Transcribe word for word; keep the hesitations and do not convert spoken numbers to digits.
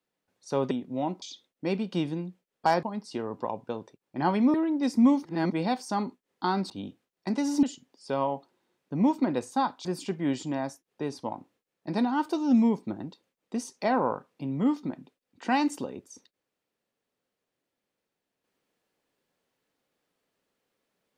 So they want may be given by a zero point zero probability. And now we move during this movement, we have some uncertainty, and this is distribution. So the movement as such, distribution as this one. And then after the movement, this error in movement translates